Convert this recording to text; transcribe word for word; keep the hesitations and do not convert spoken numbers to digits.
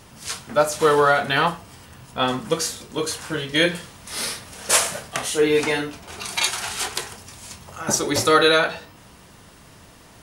that's where we're at now. Um, looks looks pretty good. I'll show you again. That's what we started at.